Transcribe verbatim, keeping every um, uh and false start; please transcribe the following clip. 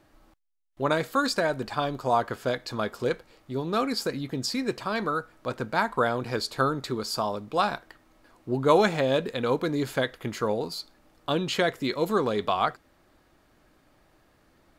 When I first add the time clock effect to my clip, you'll notice that you can see the timer, but the background has turned to a solid black. We'll go ahead and open the effect controls, uncheck the overlay box,